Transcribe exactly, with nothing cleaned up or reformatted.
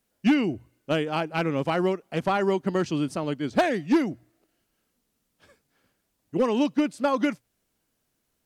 You. Like, I, I don't know. If I wrote if I wrote commercials, it'd sound like this. Hey, you. You want to look good, smell good?